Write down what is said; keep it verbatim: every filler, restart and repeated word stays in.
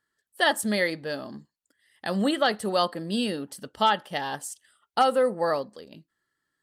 That's Mary Boom, and we'd like to welcome you to the podcast Otherworldly.